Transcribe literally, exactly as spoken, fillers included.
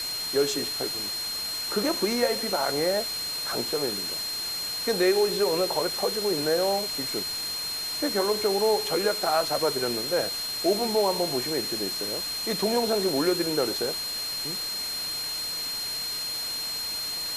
열 시 이십팔 분. 그게 브이아이피 방의 강점입니다. 네 곳이 오늘 거래 터지고 있네요. 기준. 결론적으로 전략 다 잡아드렸는데 오 분봉 한번 보시면 이렇게 돼 있어요. 이 동영상 지금 올려드린다고 그랬어요. 응?